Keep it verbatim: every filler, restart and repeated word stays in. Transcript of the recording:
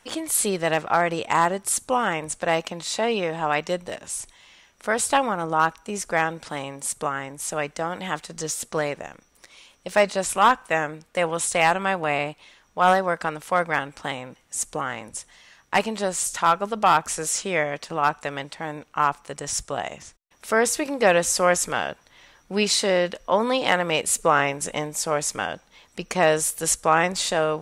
You can see that I've already added splines, but I can show you how I did this. First, I want to lock these ground plane splines so I don't have to display them. If I just lock them, they will stay out of my way while I work on the foreground plane splines. I can just toggle the boxes here to lock them and turn off the displays. First, we can go to source mode. We should only animate splines in source mode because the splines show